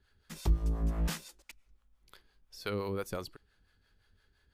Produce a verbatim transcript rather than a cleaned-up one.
So that sounds pretty